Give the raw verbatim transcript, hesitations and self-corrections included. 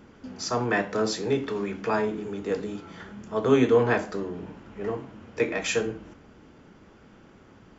some matters you need to reply immediately although you don't have to you know take action